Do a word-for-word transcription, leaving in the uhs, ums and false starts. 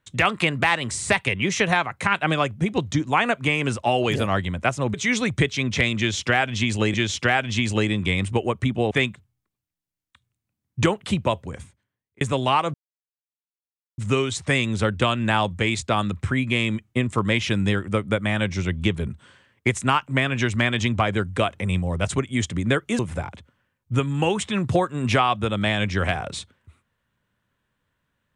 Duncan batting second. You should have a con. I mean, like people do. Lineup game is always yeah. an argument. That's no. It's usually pitching changes, strategies late, just strategies late in games. But what people think don't keep up with is a lot of those things are done now based on the pregame information they're, the, that managers are given. It's not managers managing by their gut anymore. That's what it used to be. And there is of that. The most important job that a manager has